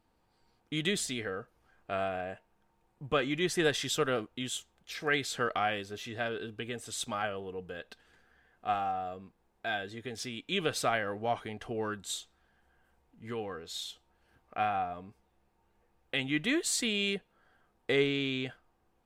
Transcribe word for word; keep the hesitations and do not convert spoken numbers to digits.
you do see her, uh, but you do see that she sort of, you trace her eyes as she has, begins to smile a little bit. Um, as you can see Eva Sire walking towards yours. Um, and you do see a